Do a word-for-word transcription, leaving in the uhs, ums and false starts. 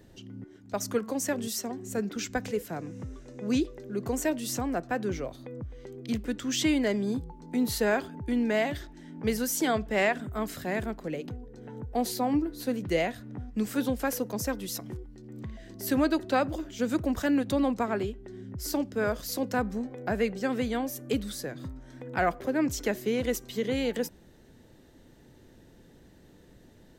Parce que le cancer du sein, ça ne touche pas que les femmes. Oui, le cancer du sein n'a pas de genre. Il peut toucher une amie, une sœur, une mère, mais aussi un père, un frère, un collègue. Ensemble, solidaires, nous faisons face au cancer du sein. Ce mois d'octobre, je veux qu'on prenne le temps d'en parler, sans peur, sans tabou, avec bienveillance et douceur. Alors prenez un petit café, respirez et restez...